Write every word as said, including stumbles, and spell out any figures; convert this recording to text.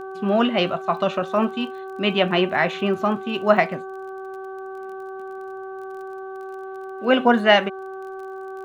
سمول هيبقى تسعتاشر سنتي، ميديوم هيبقى عشرين سنتي، وهكذا. والغرزة